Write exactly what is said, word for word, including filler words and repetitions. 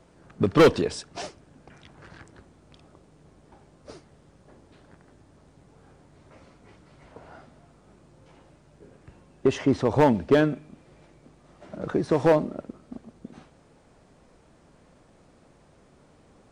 בפרוטיאס. יש חיסכון, כן? חיסכון.